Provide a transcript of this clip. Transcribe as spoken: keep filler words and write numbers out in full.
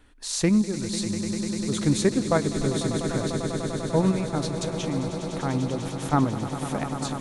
Singular scene was considered by the persons present only as a touching kind of family fete.